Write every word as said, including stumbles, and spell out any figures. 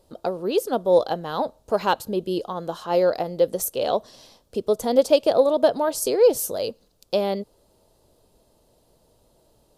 a reasonable amount, perhaps maybe on the higher end of the scale, people tend to take it a little bit more seriously. And